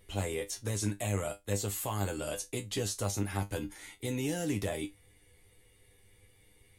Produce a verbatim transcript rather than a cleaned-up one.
play it, there's an error, there's a file alert, it just doesn't happen. In the early day,